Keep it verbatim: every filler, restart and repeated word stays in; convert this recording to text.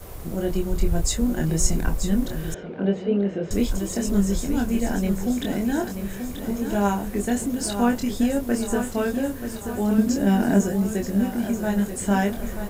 oder die Motivation ein bisschen abnimmt. Und deswegen ist es wichtig, dass man sich immer wieder an den Punkt erinnert, wo du da gesessen bist heute hier bei dieser Folge und äh, also in dieser gemütlichen Weihnachtszeit